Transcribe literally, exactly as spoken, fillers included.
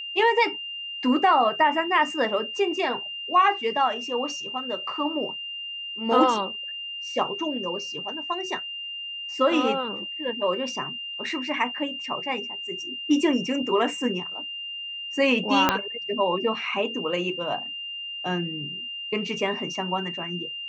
因为在读到大三大四的时候，渐渐挖掘到一些我喜欢的科目，某几个小众的我喜欢的方向，所以这个时候我就想，我是不是还可以挑战一下自己？毕竟已经读了四年了，所以第一年的时候我就还读了一个，嗯，跟之前很相关的专业。